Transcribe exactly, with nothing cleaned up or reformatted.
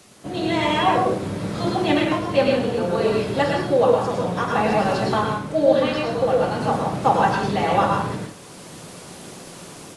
นี้แล้วคือพวกนี้ไม่ต้องเตรียมมือเลยแล้วคือกูอะส่งอัพไปก่อนแล้วใช่ปะกูให้เขาตรวจมาตั้งสองสองอาทิตย์แล้วอะ